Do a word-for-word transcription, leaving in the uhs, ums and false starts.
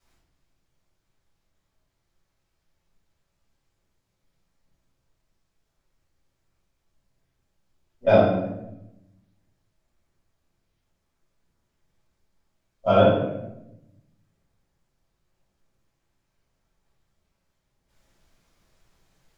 Ya, vale.